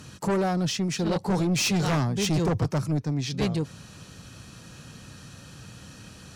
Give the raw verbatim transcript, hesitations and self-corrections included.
כל האנשים שלא קוראים שירה, שאיתו פתחנו את המשדר. בדיוק.